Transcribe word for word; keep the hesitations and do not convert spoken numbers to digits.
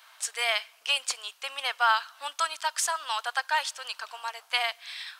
で現地に行ってみれば本当にたくさんの温かい人に囲まれて